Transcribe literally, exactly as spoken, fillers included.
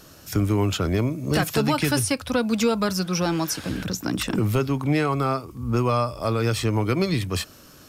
tym wyłączeniem. No tak, wtedy, to była kiedy... kwestia, która budziła bardzo dużo emocji, panie prezydencie. Według mnie ona była, ale ja się mogę mylić, bo się